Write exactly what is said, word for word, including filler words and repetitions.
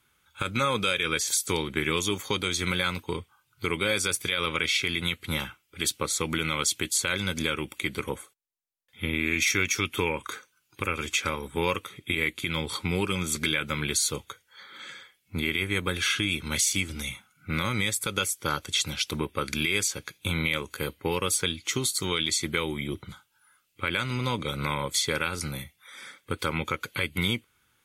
Одна ударилась в ствол березы у входа в землянку, другая застряла в расщелине пня, приспособленного специально для рубки дров. «Еще чуток», — прорычал ворк и окинул хмурым взглядом лесок. Деревья большие, массивные, но места достаточно, чтобы подлесок и мелкая поросль чувствовали себя уютно. Полян много, но все разные, потому как одни